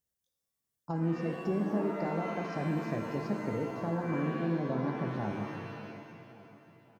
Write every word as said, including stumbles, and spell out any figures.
El missatger es dedicava a passar missatges secrets a la mà d'una dona casada.